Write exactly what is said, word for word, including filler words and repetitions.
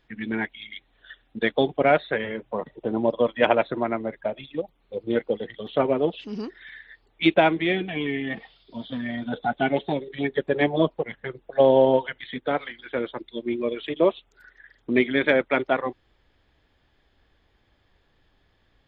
que vienen aquí de compras. Eh, pues tenemos dos días a la semana mercadillo, los miércoles y los sábados. Uh-huh. Y también eh, pues eh, destacaros también que tenemos, por ejemplo, que visitar la iglesia de Santo Domingo de Silos, una iglesia de planta romana